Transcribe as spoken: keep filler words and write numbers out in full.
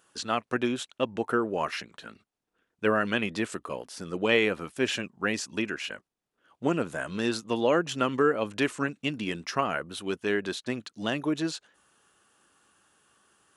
has not produced a Booker Washington. There are many difficulties in the way of efficient race leadership. One of them is the large number of different Indian tribes with their distinct languages